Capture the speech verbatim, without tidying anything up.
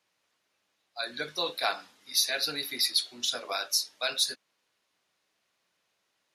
El lloc del camp i certs edificis conservats van ser